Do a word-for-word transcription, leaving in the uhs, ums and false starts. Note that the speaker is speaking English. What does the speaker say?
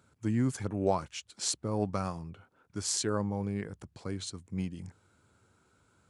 The youth had watched, spellbound, the ceremony at the place of meeting.